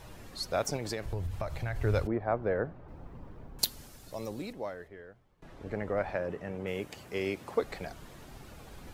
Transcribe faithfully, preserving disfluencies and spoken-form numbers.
So that's an example of butt connector that we have there. So on the lead wire here, we're going to go ahead and make a quick connect.